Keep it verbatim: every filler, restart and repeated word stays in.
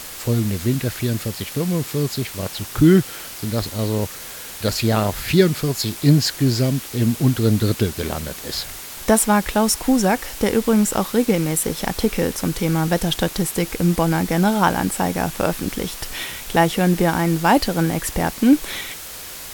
folgende Winter vierundvierzig fünfundvierzig war zu kühl, sodass also das Jahr vierundvierzig insgesamt im unteren Drittel gelandet ist. Das war Klaus Kusak, der übrigens auch regelmäßig Artikel zum Thema Wetterstatistik im Bonner Generalanzeiger veröffentlicht. Gleich hören wir einen weiteren Experten.